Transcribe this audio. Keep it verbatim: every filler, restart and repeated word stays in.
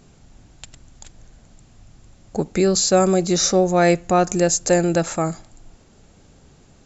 купил самый дешевый ipad для стендоффа